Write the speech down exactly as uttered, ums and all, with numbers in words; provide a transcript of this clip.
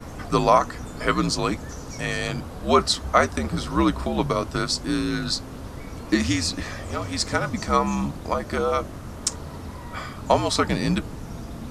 the lock, Heaven's Lake. And what I think is really cool about this is he's, you know, he's kind of become like a, almost like an ind